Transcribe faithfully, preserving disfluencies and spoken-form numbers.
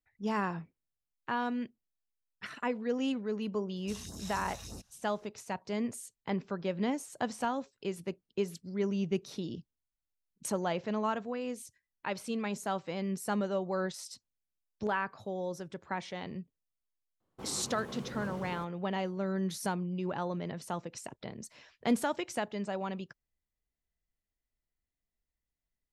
Yeah. Um, I really, really believe that self-acceptance and forgiveness of self is the is really the key to life in a lot of ways. I've seen myself in some of the worst black holes of depression start to turn around when I learned some new element of self-acceptance. And self-acceptance, I want to be